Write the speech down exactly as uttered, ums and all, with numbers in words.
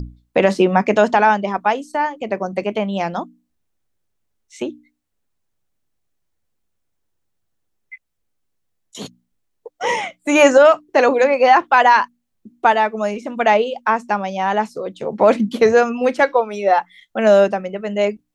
Pero sí, más que todo está la bandeja paisa, que te conté que tenía, ¿no? Sí, sí, eso te lo juro que quedas para, para, como dicen por ahí, hasta mañana a las ocho porque eso es mucha comida. Bueno, también depende